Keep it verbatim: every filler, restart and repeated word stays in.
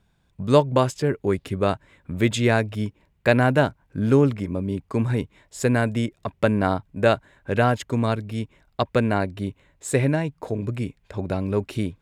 Blockbuster ꯑꯣꯏꯈꯤꯕ ꯕꯤꯖꯌꯒꯤ ꯀꯟꯅꯗꯥ ꯂꯣꯜꯒꯤ ꯃꯃꯤ ꯀꯨꯝꯍꯩ ꯁꯅꯥꯗꯤ ꯑꯞꯄꯟꯅꯥꯗ ꯔꯥꯖꯀꯨꯃꯥꯔꯒꯤ ꯑꯞꯄꯟꯅꯥꯒꯤ ꯁꯦꯍꯅꯥꯏ ꯈꯣꯡꯕꯒꯤ ꯊꯧꯗꯥꯡ ꯂꯧꯈꯤ꯫